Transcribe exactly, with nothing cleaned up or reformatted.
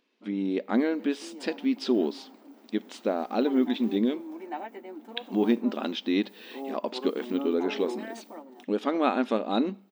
wie Angeln bis Z wie Zoos gibt es da alle möglichen Dinge, wo hinten dran steht, ja, ob es geöffnet oder geschlossen ist. Und wir fangen mal einfach an